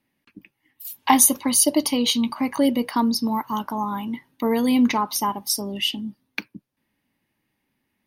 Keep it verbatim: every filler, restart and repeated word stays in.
As the precipitation quickly becomes more alkaline, beryllium drops out of solution.